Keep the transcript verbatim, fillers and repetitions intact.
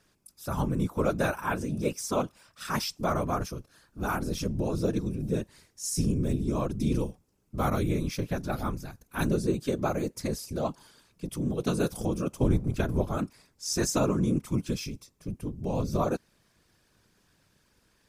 سهام نیکولا در عرض یک سال هشت برابر شد و ارزش بازاری حدود سی میلیاردی رو برای این شرکت رقم زد. اندازه‌ای که برای تسلا که تو موقع تازه خودرو تولید میکرد واقعا سه سال و نیم طول کشید تو تو بازار